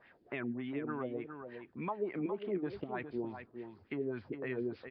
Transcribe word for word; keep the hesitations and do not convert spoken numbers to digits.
and reiterate, my, making disciples is, is